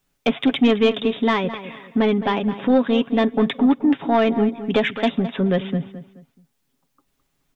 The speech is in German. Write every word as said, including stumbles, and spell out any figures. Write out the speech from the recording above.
Es tut mir wirklich leid, meinen beiden Vorrednern und guten Freunden widersprechen zu müssen.